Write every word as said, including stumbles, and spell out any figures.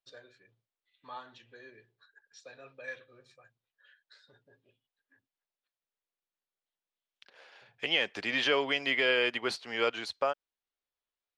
selfie, mangi, bevi, stai in albergo, che fai? E niente, ti dicevo quindi che di questo mio viaggio in Spagna